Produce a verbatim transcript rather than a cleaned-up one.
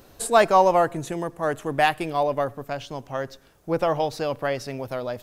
Just like all of our consumer parts, we're backing all of our professional parts with our wholesale pricing, with our life